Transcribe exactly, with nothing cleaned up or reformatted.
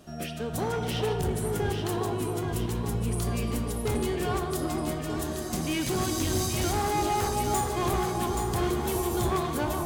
Что больше мы с тобой не встретимся ни разу. Сегодня съем, но немного.